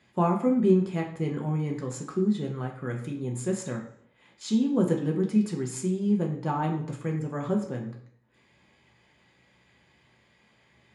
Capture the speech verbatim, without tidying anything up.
Far from being kept in oriental seclusion like her Athenian sister, she was at liberty to receive and dine with the friends of her husband.